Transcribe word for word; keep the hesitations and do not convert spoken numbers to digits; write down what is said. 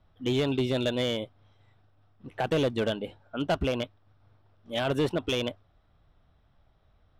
Design డిజైన్లని కథ లేదు చూడండి, అంతా ప్లేనే, ఆడ చూసిన ప్లేనే.